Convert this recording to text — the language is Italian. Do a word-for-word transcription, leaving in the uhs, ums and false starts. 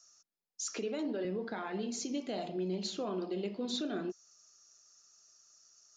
Scrivendo le vocali si determina il suono delle consonanti.